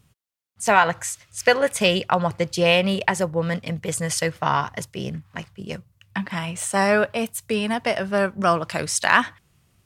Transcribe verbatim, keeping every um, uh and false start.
So Alex, spill the tea on what the journey as a woman in business so far has been like for you. Okay, so it's been a bit of a roller coaster.